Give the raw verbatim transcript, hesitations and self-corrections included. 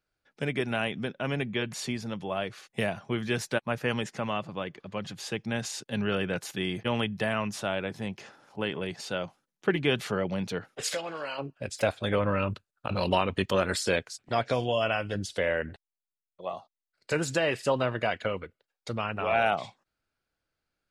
Been a good night. Been, I'm in a good season of life. Yeah, we've just, uh, my family's come off of like a bunch of sickness, and really that's the only downside, I think, lately. So pretty good for a winter. It's going around. It's definitely going around. I know a lot of people that are sick. Knock on wood, I've been spared. Well, to this day, still never got COVID, to my knowledge. Wow.